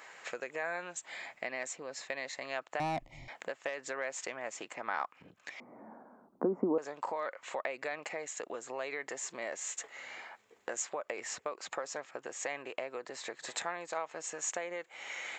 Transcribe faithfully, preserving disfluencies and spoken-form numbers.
for the guns, and as he was finishing up that, the feds arrest him as he came out. Boosie was in court for a gun case that was later dismissed. That's what a spokesperson for the San Diego District Attorney's Office has stated.